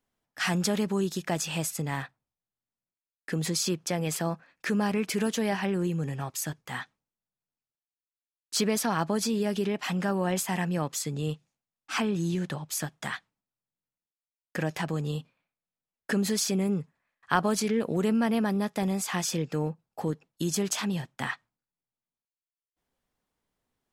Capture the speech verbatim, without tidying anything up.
간절해 보이기까지 했으나 금수 씨 입장에서 그 말을 들어줘야 할 의무는 없었다. 집에서 아버지 이야기를 반가워할 사람이 없으니 할 이유도 없었다. 그렇다 보니 금수 씨는 아버지를 오랜만에 만났다는 사실도 곧 잊을 참이었다.